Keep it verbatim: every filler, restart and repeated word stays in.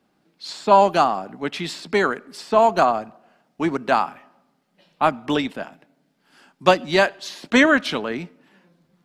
saw God, which He's spirit, saw God, we would die. I believe that. But yet, spiritually,